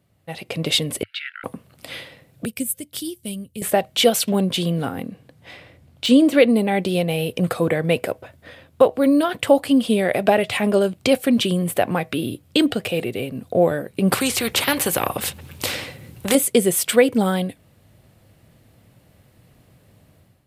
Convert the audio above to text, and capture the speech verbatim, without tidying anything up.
genetic conditions in general. Because the key thing is that just one gene line. Genes written in our D N A encode our makeup, but we're not talking here about a tangle of different genes that might be implicated in or increase your chances of. This is a straight line